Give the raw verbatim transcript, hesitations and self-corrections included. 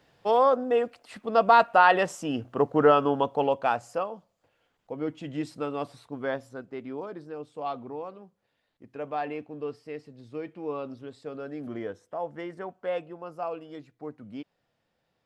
Tô meio que tipo na batalha, assim, procurando uma colocação. Como eu te disse nas nossas conversas anteriores, né, eu sou agrônomo e trabalhei com docência há dezoito anos lecionando inglês. Talvez eu pegue umas aulinhas de português